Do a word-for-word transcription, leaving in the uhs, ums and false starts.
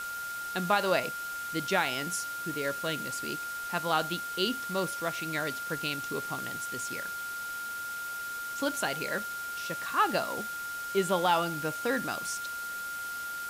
And by the way, the Giants, who they are playing this week, have allowed the eighth most rushing yards per game to opponents this year. Flip side here, Chicago is allowing the third most.